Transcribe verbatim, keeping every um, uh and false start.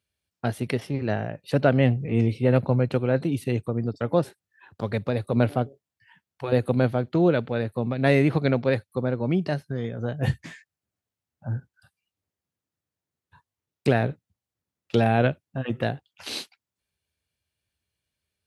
Así que sí, la, yo también elegiría no comer chocolate y seguir comiendo otra cosa. Porque puedes comer, fac- puedes comer factura, puedes comer. Nadie dijo que no puedes comer gomitas. Eh, o sea, claro, claro, ahí está.